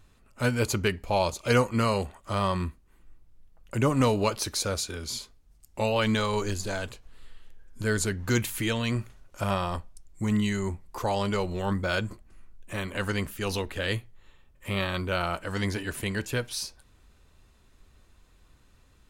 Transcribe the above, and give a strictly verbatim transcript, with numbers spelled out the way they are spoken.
I, that's a big pause. I don't know. Um, I don't know what success is. All I know is that there's a good feeling uh, when you crawl into a warm bed and everything feels okay and uh, everything's at your fingertips.